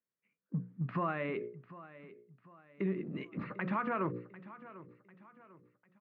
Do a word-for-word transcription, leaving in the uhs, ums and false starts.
but but but I talked about a I talked about a I talked about a